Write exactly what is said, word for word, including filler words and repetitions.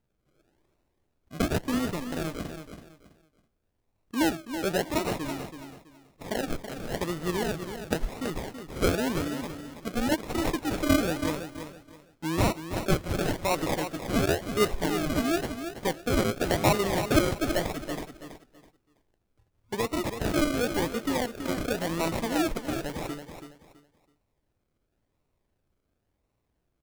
Δεν είναι γιατρός. Ναι, ο γιατρός είναι. Τριγυρία, ταξί, περίμενε. Και την έκφραση της φύλαγε. Να, δεν πάτησα τη φύλα, ήρθαμε. Και πήρε μάλλον να πέρασετε. Ο γιατρός είπε ότι τι άρχισε δεν μάλιστα δεν είχε πέραση.